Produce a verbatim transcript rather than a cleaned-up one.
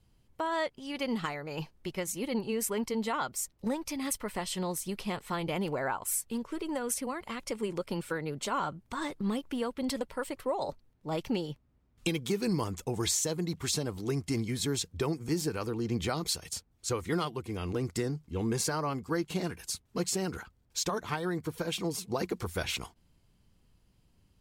But you didn't hire me because you didn't use LinkedIn Jobs. LinkedIn has professionals you can't find anywhere else, including those who aren't actively looking for a new job, but might be open to the perfect role, like me. In a given month, over seventy percent of LinkedIn users don't visit other leading job sites. So if you're not looking on LinkedIn, you'll miss out on great candidates like Sandra. Start hiring professionals like a professional.